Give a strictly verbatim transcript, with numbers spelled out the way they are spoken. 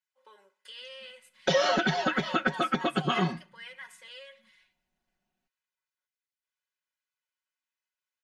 ponqués, hay muchísimas ideas que pueden hacer.